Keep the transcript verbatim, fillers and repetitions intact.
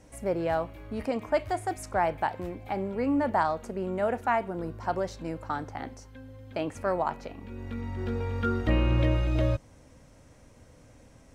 video, you can click the subscribe button and ring the bell to be notified when we publish new content. Thanks for watching.